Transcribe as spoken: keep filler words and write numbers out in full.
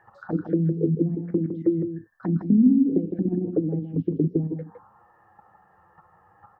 I think is likely to continue. The economic relationship is likely